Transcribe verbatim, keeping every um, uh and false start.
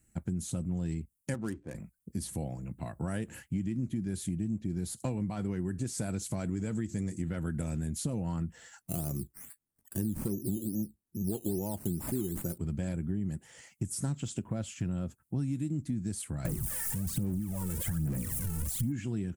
happens suddenly, everything is falling apart, right? You didn't do this, you didn't do this. Oh, and by the way, we're dissatisfied with everything that you've ever done, and so on. Um, and so what we'll often see is that with a bad agreement, it's not just a question of, well, you didn't do this right, and so we want to terminate. And it's usually a